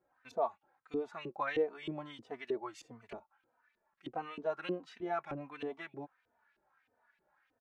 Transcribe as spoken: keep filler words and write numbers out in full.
하면서 그 성과에 의문이 제기되고 있습니다. 비판론자들은 시리아 반군에게 무